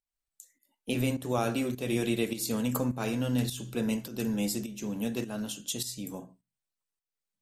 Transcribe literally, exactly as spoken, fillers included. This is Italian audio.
Eventuali ulteriori revisioni compaiono nel supplemento del mese di giugno dell'anno successivo.